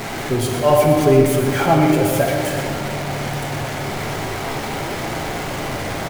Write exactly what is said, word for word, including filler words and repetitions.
It was often played for comic effect.